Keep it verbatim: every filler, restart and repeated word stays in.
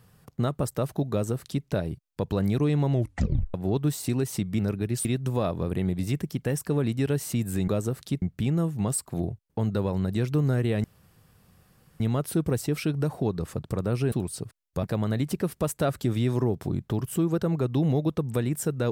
на поставку газа в Китай. По планируемому воду сила Сибинэнергоресурс-два во время визита китайского лидера Си Цзиньпина в Китайпина в Москву. Он давал надежду на реанимацию просевших доходов от продажи ресурсов. По аналитиков, поставки в Европу и Турцию в этом году могут обвалиться до